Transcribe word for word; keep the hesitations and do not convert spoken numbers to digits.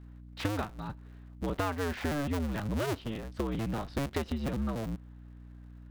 听感吧。我大致是用两个问题作为引导，所以这期节目呢，我们